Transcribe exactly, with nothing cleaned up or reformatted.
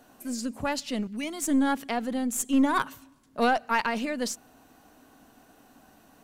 This is the question, when is enough evidence enough? Well, I, I hear this